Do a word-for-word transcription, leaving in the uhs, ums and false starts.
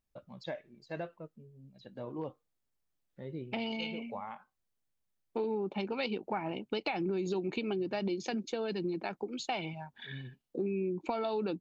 tập nó chạy setup các trận đấu luôn. Đấy thì rất hiệu Ê, quả. ừ, thấy có vẻ hiệu quả đấy. Với cả người dùng khi mà người ta đến sân chơi thì người ta cũng sẽ Ừ. ừm, follow được